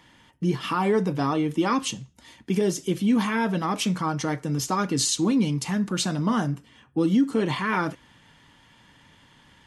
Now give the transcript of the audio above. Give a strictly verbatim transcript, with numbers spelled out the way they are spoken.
the higher the value of the option. Because if you have an option contract and the stock is swinging ten percent a month, well, you could have